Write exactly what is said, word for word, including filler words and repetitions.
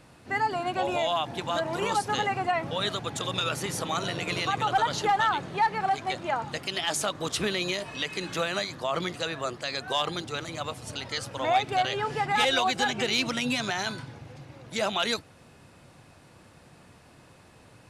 तेरा लेने के लिए आपकी बात दुरुस्त है, लेके जाए वो तो बच्चों को मैं वैसे ही सामान लेने के लिए निकला था राशन पानी, किया कि गलत नहीं किया, लेकिन ऐसा कुछ भी नहीं है। लेकिन जो है ना ये गवर्नमेंट का भी बनता है कि गवर्नमेंट जो है ना यहाँ पर फैसिलिटीज प्रोवाइड करे। ये लोग इतने गरीब नहीं है मैम, ये हमारी